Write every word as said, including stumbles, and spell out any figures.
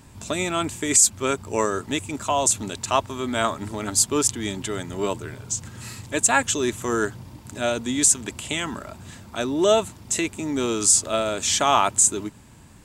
playing on Facebook or making calls from the top of a mountain when I'm supposed to be enjoying the wilderness. It's actually for uh, the use of the camera. I love taking those uh, shots that we